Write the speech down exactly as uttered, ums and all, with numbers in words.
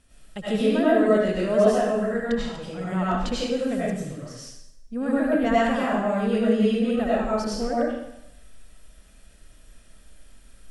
I give you my word that the girls I overheard talking are not particular friends of yours. You weren't going to back out, are you, and leave me without proper support?